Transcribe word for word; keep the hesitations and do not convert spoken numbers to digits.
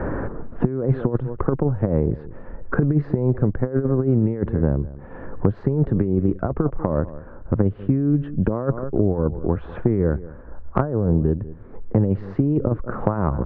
through a sort of purple haze, could be seen comparatively near to them, what seemed to be the upper part of a huge dark orb or sphere, islanded in a sea of clouds.